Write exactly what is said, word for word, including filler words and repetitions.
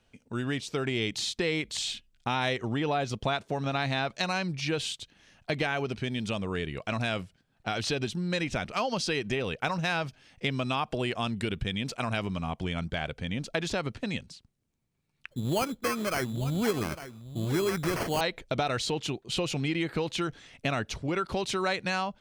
We reached thirty-eight states. I realize the platform that I have, and I'm just a guy with opinions on the radio. I don't have, I've said this many times. I almost say it daily. I don't have a monopoly on good opinions. I don't have a monopoly on bad opinions. I just have opinions. One thing that I really, really dislike about our social social media culture and our Twitter culture right now